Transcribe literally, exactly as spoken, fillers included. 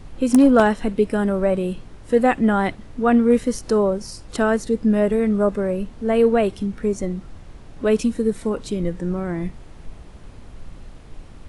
His new life had begun already, for that night one Rufus Dawes, charged with murder and robbery, lay awake in prison, waiting for the fortune of the morrow.